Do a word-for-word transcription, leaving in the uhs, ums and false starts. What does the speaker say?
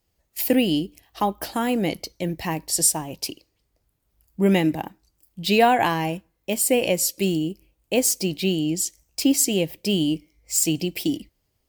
Three, how climate impacts society. Remember, G R I, S A S B, S D Gs, T C F D, C D P.